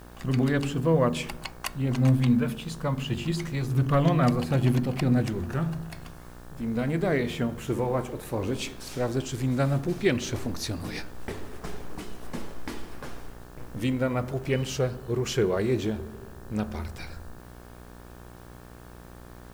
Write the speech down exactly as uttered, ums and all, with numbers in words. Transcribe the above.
Próbuję przywołać jedną windę, wciskam przycisk, jest wypalona, w zasadzie wytopiona dziurka. Winda nie daje się przywołać, otworzyć. Sprawdzę, czy winda na półpiętrze funkcjonuje. Winda na półpiętrze ruszyła, jedzie na parter.